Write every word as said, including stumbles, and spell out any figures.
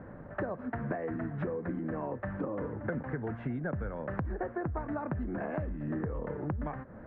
Bel giovinotto. Eh, che vocina però. È per parlarti meglio. Ma